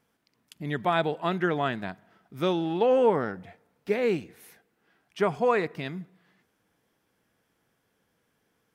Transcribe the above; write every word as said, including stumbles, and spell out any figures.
In your Bible, underline that. The Lord gave Jehoiakim